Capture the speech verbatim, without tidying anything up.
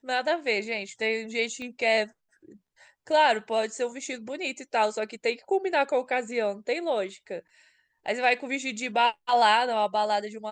Nada a ver, gente. Tem gente que quer. Claro, pode ser um vestido bonito e tal, só que tem que combinar com a ocasião, não tem lógica. Aí você vai com o vestido de balada, uma balada de uma